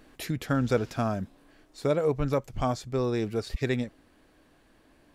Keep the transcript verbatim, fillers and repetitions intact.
two turns at a time. So that opens up the possibility of just hitting it